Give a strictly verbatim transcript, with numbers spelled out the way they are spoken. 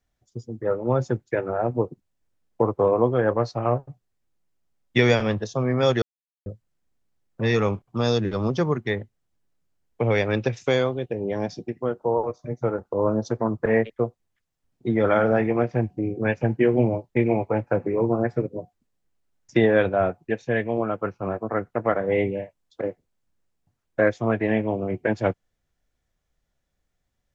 Se sentía como decepcionada por, por todo lo que había pasado. Y obviamente eso a mí me dolió, me dolió, me dolió mucho porque pues obviamente es feo que te digan ese tipo de cosas y sobre todo en ese contexto. Y yo la verdad yo me sentí, me he sentido como, sí, como pensativo con eso, como, sí, de verdad, yo seré como la persona correcta para ella. O sea, eso me tiene como muy pensativo.